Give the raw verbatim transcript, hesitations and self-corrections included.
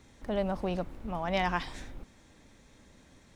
ก็เลยมาคุยกับหมอเนี่ยแหละค่ะ